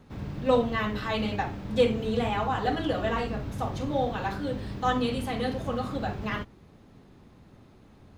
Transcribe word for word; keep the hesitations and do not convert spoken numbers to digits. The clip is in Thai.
โรงงานภายในแบบเย็นนี้แล้วอ่ะแล้วมันเหลือเวลาอีกแบบสองชั่วโมงอ่ะแล้วคือตอนนี้ดีไซเนอร์ทุกคนก็คือแบบงาน